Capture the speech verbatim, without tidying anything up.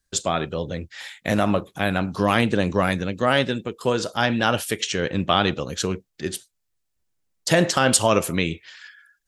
bodybuilding, and I'm a, and I'm grinding and grinding and grinding because I'm not a fixture in bodybuilding. So it's ten times harder for me